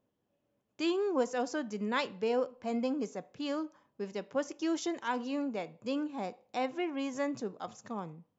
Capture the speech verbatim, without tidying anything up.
Ding was also denied bail pending his appeal, with the prosecution arguing that Ding had every reason to abscond